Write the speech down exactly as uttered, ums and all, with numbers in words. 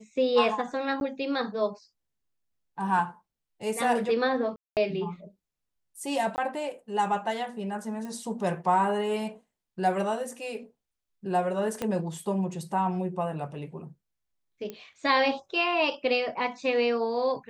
Sí, esas son las últimas dos. Ajá. Las Esa, yo, últimas dos pelis. ajá. Sí, aparte, la batalla final se me hace súper padre. La verdad es que, la verdad es que me gustó mucho. Estaba muy padre la película. Sí. ¿Sabes qué? Creo H B O,